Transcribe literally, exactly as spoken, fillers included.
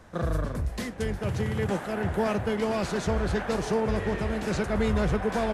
Intenta Chile buscar el cuarto y lo hace sobre el sector sur. Justamente ese camino es ocupado